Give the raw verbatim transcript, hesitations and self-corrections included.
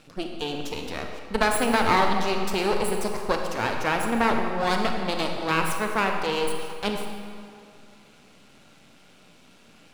complete game changer. The best thing about Olive and June too is it's a quick dry. It dries in about one minute, lasts for five days, and